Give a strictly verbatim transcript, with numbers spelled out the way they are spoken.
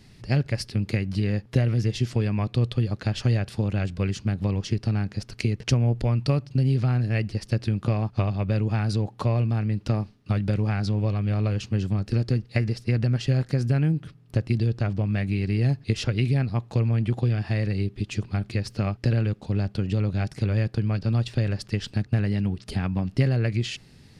Elkezdtünk egy tervezési folyamatot, hogy akár saját forrásból is megvalósítanánk ezt a két csomópontot, de nyilván egyeztetünk a, a, a beruházókkal, mármint a nagy beruházóval, ami a Lajos Mezsvonat illetve, hogy egyrészt érdemes elkezdenünk, tehát időtávban megéri-e, és ha igen, akkor mondjuk olyan helyre építsük már ki ezt a terelőkorlátos gyalogátkelő helyet, hogy majd a nagy fejlesztésnek ne legyen útjában. Jelenleg is